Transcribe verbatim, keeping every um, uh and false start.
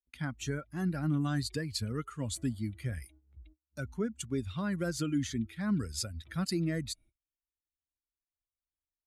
capture and analyze data across the U K. Equipped with high-resolution cameras and cutting-edge